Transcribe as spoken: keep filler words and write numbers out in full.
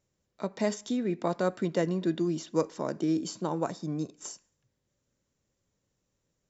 A pesky reporter pretending to do his work for a day is not what he needs.